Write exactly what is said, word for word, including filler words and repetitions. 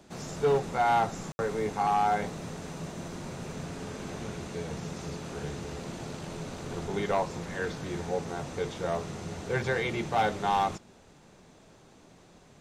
Still fast, slightly high. Look at this, this is crazy. Gonna bleed off some airspeed holding that pitch up. There's our eighty-five knots.